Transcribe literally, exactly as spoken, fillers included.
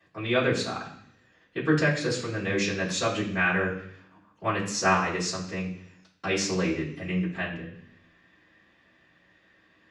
On the other side, it protects us from the notion that subject matter on its side is something isolated and independent.